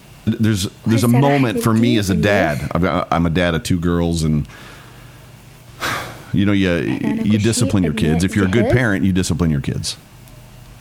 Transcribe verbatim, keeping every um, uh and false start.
There's there's a moment for me as a dad. I've got, I'm a dad of two girls, and you know, you you discipline your kids. If you're a good parent, you discipline your kids.